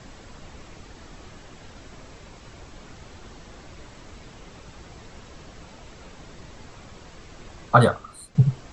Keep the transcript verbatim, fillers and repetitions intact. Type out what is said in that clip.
ありゃ。